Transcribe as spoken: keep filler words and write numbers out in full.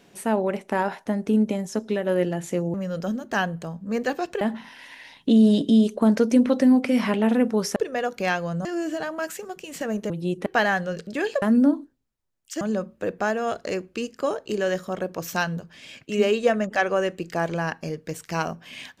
El sabor está bastante intenso, claro, de la cebolla. Minutos, no tanto. Mientras vas ¿Y, y cuánto tiempo tengo que dejarla reposar? Primero que hago, ¿no? Serán máximo quince, veinte minutos preparando. Yo es lo, lo preparo, eh, pico y lo dejo reposando. Y de ahí ya me encargo de picar la, el pescado.